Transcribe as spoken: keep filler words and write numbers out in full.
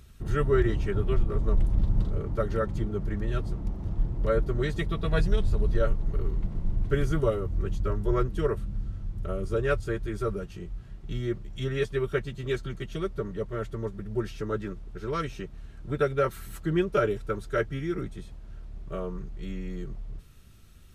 В живой речи это тоже должно также активно применяться. Поэтому, если кто-то возьмется, вот я призываю, значит, там, волонтеров заняться этой задачей. И, или если вы хотите несколько человек, там, я понимаю, что может быть больше, чем один желающий, вы тогда в комментариях там скооперируетесь. И